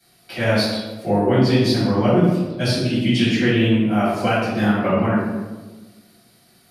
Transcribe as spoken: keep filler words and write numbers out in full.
cast for Wednesday, December eleventh. S and P Futures trading uh, flat to down about one hundred